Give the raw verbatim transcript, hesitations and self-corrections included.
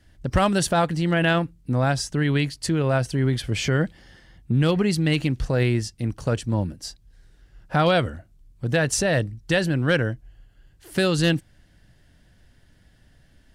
The problem with this Falcon team right now, in the last three weeks, two of the last three weeks for sure, nobody's making plays in clutch moments. However, with that said, Desmond Ridder fills in